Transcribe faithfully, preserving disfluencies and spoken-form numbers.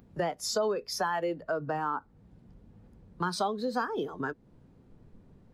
that's so excited about my songs as I am.